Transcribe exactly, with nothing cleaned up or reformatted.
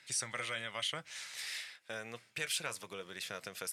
Jakie są wrażenia wasze? No pierwszy raz w ogóle byliśmy na tym festiwalu.